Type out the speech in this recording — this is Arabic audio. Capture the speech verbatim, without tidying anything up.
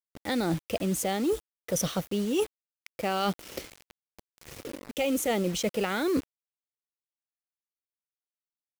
أنا كإنساني كصحفية ك كإنساني بشكل عام